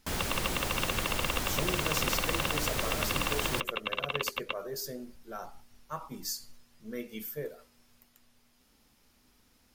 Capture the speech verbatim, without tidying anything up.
Son resistentes a parásitos y enfermedades que padecen la Apis mellifera.